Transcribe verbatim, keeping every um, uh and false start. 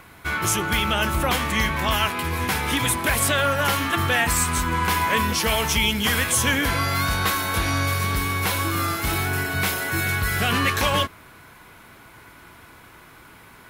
was a wee man from View Park. He was better than the best, and Georgie knew it too. And they called